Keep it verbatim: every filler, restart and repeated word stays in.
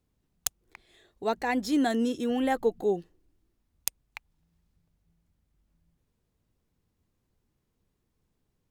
Wakanji nani iung lia koko.